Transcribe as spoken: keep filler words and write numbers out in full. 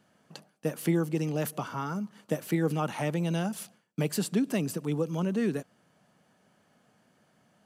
That fear of getting left behind, that fear of not having enough, makes us do things that we wouldn't want to do. That